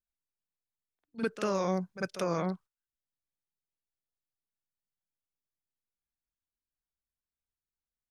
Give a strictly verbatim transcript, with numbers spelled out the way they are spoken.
Betul, betul.